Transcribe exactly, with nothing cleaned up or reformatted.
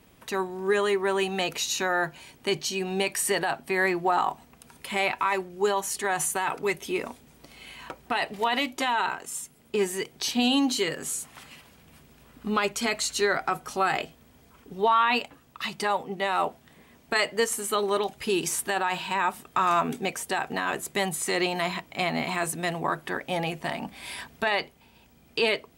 to really, really make sure that you mix it up very well. Okay, I will stress that with you. But what it does is it changes my texture of clay. Why? I don't know. But this is a little piece that I have um, mixed up. Now it's been sitting and it hasn't been worked or anything. But it